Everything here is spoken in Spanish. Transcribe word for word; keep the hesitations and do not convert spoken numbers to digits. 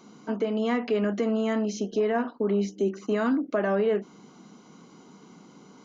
mantenía que no tenían ni siquiera jurisdicción para oír el caso.